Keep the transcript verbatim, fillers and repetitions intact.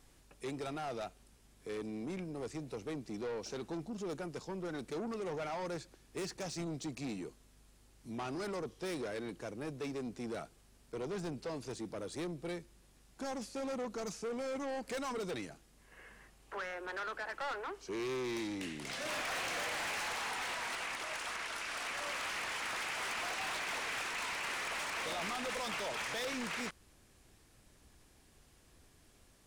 En Granada, en mil novecientos veintidós, el concurso de Cantejondo en el que uno de los ganadores es casi un chiquillo, Manuel Ortega, en el carnet de identidad. Pero desde entonces y para siempre, carcelero, carcelero, ¿qué nombre tenía? Pues Manolo Caracol, ¿no? Sí. Te las mando pronto. veinte